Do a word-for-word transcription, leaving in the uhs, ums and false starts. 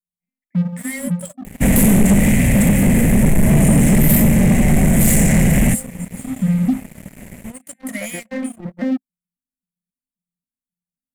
Muito trap.